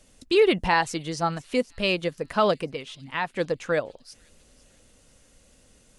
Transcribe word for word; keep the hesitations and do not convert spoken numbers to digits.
Disputed passage is on the fifth page of the Kullak edition, after the trills.